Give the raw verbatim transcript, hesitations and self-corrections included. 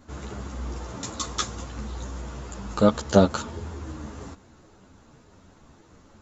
как так